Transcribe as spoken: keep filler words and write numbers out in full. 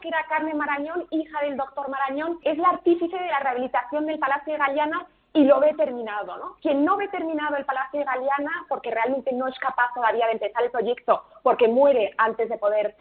que era Carmen Marañón, hija del doctor Marañón, es la artífice de la rehabilitación del Palacio de Galiana y lo ve terminado, ¿no? Quien no ve terminado el Palacio de Galiana, porque realmente no es capaz todavía de empezar el proyecto, porque muere antes de poder